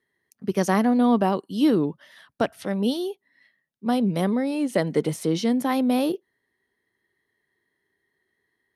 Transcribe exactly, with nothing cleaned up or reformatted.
Because I don't know about you, but for me, my memories and the decisions I make